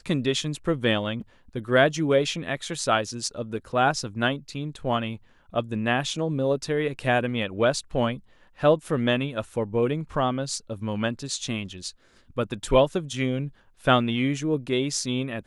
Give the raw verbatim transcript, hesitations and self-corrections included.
conditions prevailing, the graduation exercises of the class of nineteen twenty of the National Military Academy at West Point held for many a foreboding promise of momentous changes, but the twelfth of June found the usual gay scene at